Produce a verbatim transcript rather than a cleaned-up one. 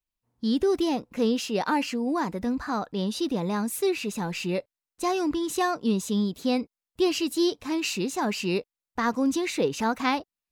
一度电可以使二十五瓦的灯泡连续点亮四十小时，家用冰箱运行一天，电视机开十小时，八公斤水烧开，